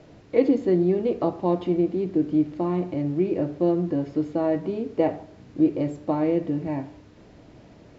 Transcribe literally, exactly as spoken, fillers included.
it is a unique opportunity to define and reaffirm the society that we aspire to have